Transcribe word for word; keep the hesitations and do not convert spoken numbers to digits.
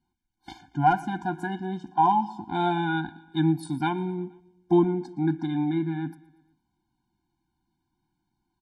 Du hast ja tatsächlich auch äh, im Zusammenbund mit den Mädels